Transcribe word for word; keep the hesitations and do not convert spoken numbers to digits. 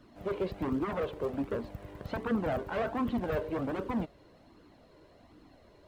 de Gestión de Obras Públicas se pondrán a la consideración de la Comisión